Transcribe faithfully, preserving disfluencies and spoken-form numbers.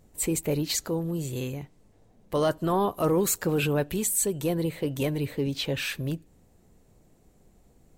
исторического музея. Полотно русского живописца Генриха Генриховича Шмидта.